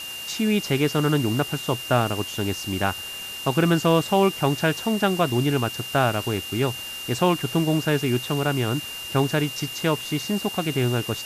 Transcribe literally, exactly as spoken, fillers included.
시위 재개 선언은 용납할 수 없다라고 주장했습니다. 어, 그러면서 서울경찰청장과 논의를 마쳤다라고 했고요. 예, 서울교통공사에서 요청을 하면 경찰이 지체 없이 신속하게 대응할 것이다.